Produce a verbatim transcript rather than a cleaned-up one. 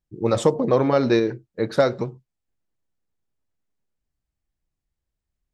Una sopa normal de, exacto.